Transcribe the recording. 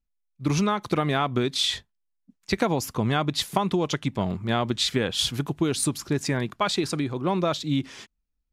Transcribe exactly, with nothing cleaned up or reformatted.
drużyna, która miała być ciekawostką, miała być fan to watch ekipą, miała być, wiesz, wykupujesz subskrypcję na League Passie i sobie ich oglądasz i